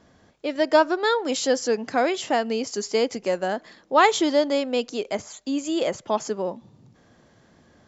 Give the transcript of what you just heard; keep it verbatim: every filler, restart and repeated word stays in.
If the government wishes to encourage families to stay together, why shouldn't they make it as easy as possible